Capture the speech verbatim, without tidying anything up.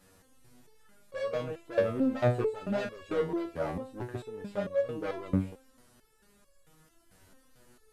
Davranışlarımız naçizane başa bulacağımız bu kısım insanların davranışı.